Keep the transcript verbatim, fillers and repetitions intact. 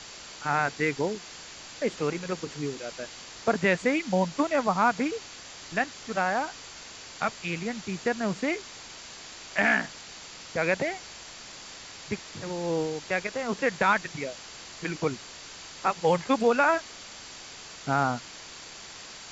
हाँ देखो, स्टोरी में तो कुछ भी हो जाता है। पर जैसे ही मोन्टू ने वहां भी लंच चुराया, अब एलियन टीचर ने उसे क्या कहते हैं, दिक- वो क्या कहते हैं, उसे डांट दिया। बिल्कुल। अब मोन्टू बोला। हाँ